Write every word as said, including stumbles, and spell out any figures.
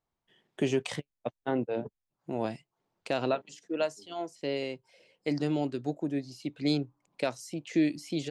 que je crée afin de... Ouais. Car la musculation, c'est... elle demande beaucoup de discipline. Car si tu, si